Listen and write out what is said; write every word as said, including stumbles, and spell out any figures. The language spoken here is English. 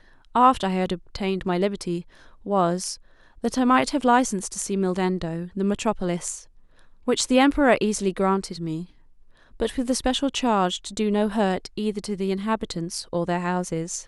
after I had obtained my liberty, was, that I might have license to see Mildendo, the metropolis, which the Emperor easily granted me, but with the special charge to do no hurt either to the inhabitants or their houses.